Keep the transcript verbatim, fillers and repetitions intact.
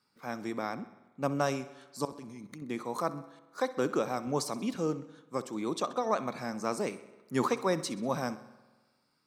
Hàng về bán. Năm nay, do tình hình kinh tế khó khăn, khách tới cửa hàng mua sắm ít hơn và chủ yếu chọn các loại mặt hàng giá rẻ. Nhiều khách quen chỉ mua hàng